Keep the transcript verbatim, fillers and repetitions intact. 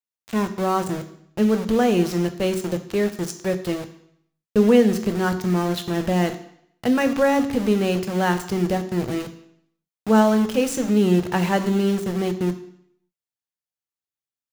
half rosin, and would blaze in the face of the fiercest drifting. The winds could not demolish my bed, and my bread could be made to last indefinitely, while in case of need I had the means of making